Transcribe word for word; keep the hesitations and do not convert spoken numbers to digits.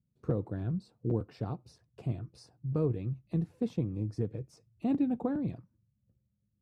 programs, workshops, camps, boating and fishing exhibits, and an aquarium.